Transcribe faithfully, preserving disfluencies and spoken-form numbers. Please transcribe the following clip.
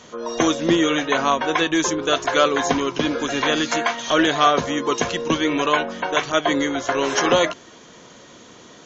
Cause me already have that. I do with that girl who's in your dream, because in reality I only have you, but you keep proving me wrong that having you is wrong. Should I